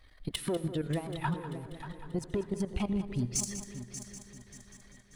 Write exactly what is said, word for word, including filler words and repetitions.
It formed a red hole as big as a penny piece.